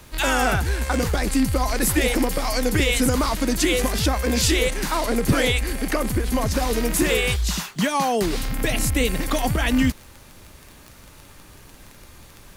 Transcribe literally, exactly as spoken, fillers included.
Uh, and the bang teeth out of the stick. I'm about in the bits and I'm out for the G. Start shouting the shit out in the brick. The gun spits much louder than titch. Yo, best in, got a brand new